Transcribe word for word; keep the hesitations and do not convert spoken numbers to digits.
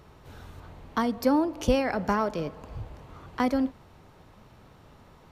I don't care about it. I don't